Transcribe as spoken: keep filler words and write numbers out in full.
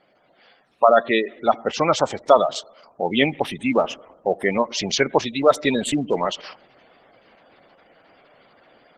para que las personas afectadas, o bien positivas, o que no, sin ser positivas tienen síntomas,